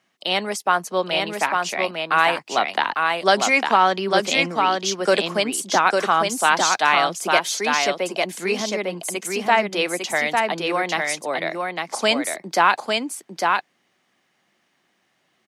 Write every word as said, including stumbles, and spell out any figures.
and responsible manufacturing. And responsible manufacturing. I love that. I luxury love that. quality luxury quality with Go to quince dot com slash style to get free shipping and three hundred sixty-five day returns on your next order. Quince dot quince dot